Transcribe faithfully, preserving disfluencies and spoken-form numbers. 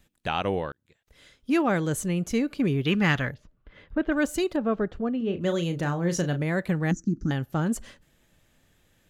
dot org. You are listening to Community Matters. With the receipt of over twenty-eight million dollars in American Rescue Plan funds,